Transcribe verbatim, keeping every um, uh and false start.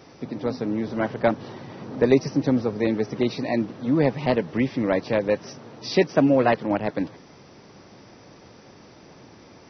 Speaking to us on Newsroom Africa, the latest in terms of the investigation, and you have had a briefing right here that's shed some more light on what happened.